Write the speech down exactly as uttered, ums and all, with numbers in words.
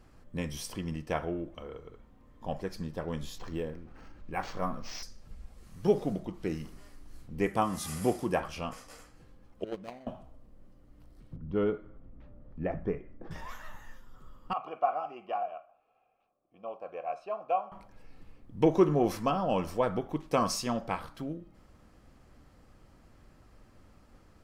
l'industrie militaro, euh, complexe militaro-industriel, la France, beaucoup, beaucoup de pays dépensent beaucoup d'argent au nom de la paix, en préparant les guerres. Une autre aberration, donc. Beaucoup de mouvements, on le voit, beaucoup de tensions partout.